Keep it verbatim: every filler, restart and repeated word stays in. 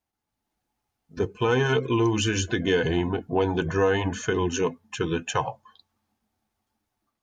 The player loses the game when the drain fills up to the top.